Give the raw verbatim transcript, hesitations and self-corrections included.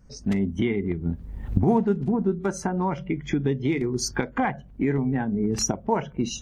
дерево. Будут, будут босоножки к чудо-дереву скакать, и румяные сапожки